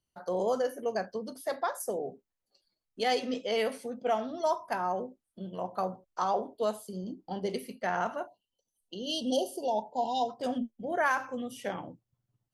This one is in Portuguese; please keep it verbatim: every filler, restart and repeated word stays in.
todo esse lugar, tudo que você passou. E aí eu fui para um local, um local alto assim, onde ele ficava, e nesse local tem um buraco no chão.